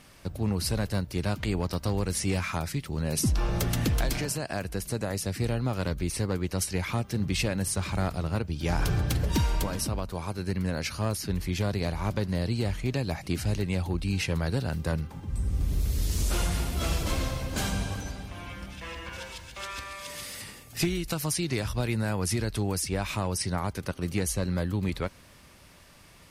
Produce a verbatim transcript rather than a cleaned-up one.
تكون سنة انطلاق وتطور السياحة في تونس. الجزائر تستدعي سفير المغرب بسبب تصريحات بشأن الصحراء الغربية. وإصابة عدد من الأشخاص في انفجار ألعاب نارية خلال احتفال يهودي شمال لندن. في تفاصيل أخبارنا، وزيرة السياحة والصناعات التقليدية سلمى اللومي